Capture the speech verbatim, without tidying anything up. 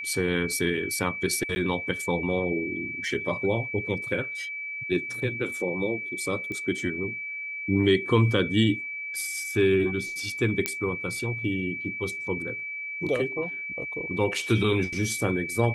C'est, c'est, c'est un P C non performant ou je sais pas quoi. Au contraire, il est très performant, tout ça, tout ce que tu veux. Mais comme tu as dit, c'est le système d'exploitation qui, qui pose problème. OK? D'accord, d'accord. Donc, je te donne juste un exemple.